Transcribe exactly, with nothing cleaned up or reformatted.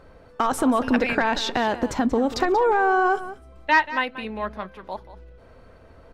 Awesome, welcome to crash at the Temple of Timora! That might be more comfortable.